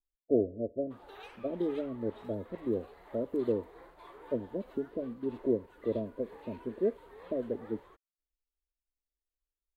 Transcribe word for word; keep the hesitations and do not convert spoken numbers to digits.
Cổ Ngọc Văn đã đưa ra một bài phát biểu có tiêu đề cảnh giác chiến tranh điên cuồng của Đảng Cộng sản Trung Quốc sau bệnh dịch.